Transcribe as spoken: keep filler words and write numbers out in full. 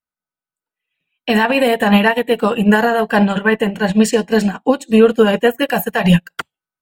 Hedabideetan eragiteko indarra daukan norbaiten transmisio-tresna huts bihurtu daitezke kazetariak.